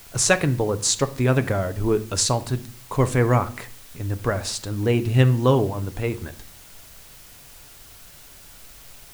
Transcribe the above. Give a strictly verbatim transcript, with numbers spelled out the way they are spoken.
A second bullet struck the other guard who had assaulted Courfeyrac in the breast and laid him low on the pavement.